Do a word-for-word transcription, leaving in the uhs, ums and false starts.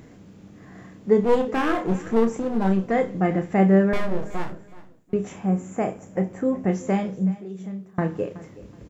The data is closely monitored by the Federal Reserve, which has set a two percent inflation target.